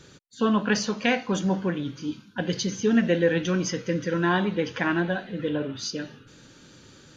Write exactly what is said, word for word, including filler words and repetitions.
Sono pressoché cosmopoliti, ad eccezione delle regioni settentrionali del Canada e della Russia.